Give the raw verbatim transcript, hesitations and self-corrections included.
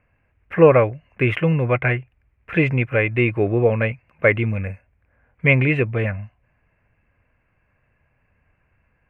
फ्ल'राव दैस्लुं नुबाथाय फ्रिजनिफ्राय दै गबोबावनाय बायदि मोनो। मेंग्लिजोब्बाय आं।